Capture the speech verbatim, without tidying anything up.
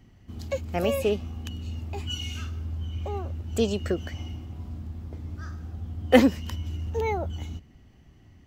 Let me see. Did you poop?